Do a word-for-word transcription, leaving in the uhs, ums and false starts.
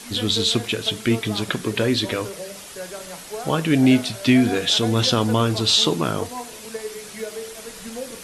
This was the subject of Beacons a couple of days ago. Why do we need to do this unless our minds are somehow